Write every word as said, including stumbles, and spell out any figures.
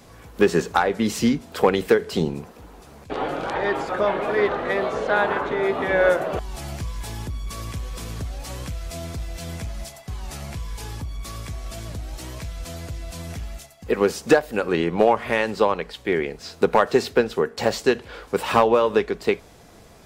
This is I B C twenty thirteen. It's complete insanity here. It was definitely a more hands-on experience. The participants were tested with how well they could take